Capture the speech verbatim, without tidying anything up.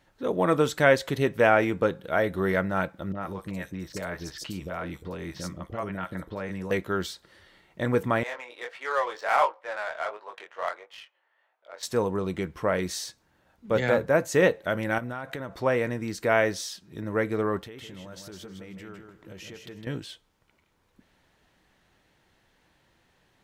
So one of those guys could hit value, but I agree. I'm not. I'm not looking at these guys as key value plays. I'm, I'm probably not going to play any Lakers. And with Miami, if Hero is out, then I, I would look at Dragic. Uh, still a really good price. But yeah. that, that's it. I mean, I'm not going to play any of these guys in the regular rotation unless there's a major uh, shift in news.